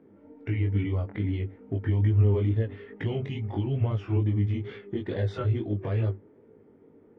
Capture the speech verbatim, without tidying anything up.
तो ये वीडियो आपके लिए उपयोगी होने वाली है, क्योंकि गुरु माँ सूर्य देवी जी एक ऐसा ही उपाय